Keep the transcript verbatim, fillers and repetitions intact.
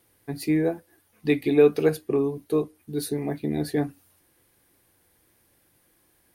convencida de que la otra es producto de su imaginación.